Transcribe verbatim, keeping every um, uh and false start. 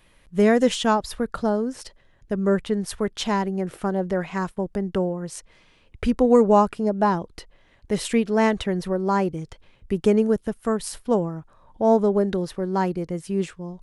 There the shops were closed. The merchants were chatting in front of their half-open doors. People were walking about. The street lanterns were lighted. Beginning with the first floor, all the windows were lighted as usual.